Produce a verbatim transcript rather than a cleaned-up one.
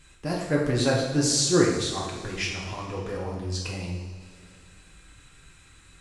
That represents the serious occupation of Hondo Bell and his gang.